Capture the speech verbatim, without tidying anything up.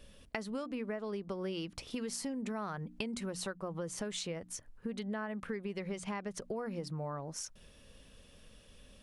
As will be readily believed, he was soon drawn into a circle of associates who did not improve either his habits or his morals.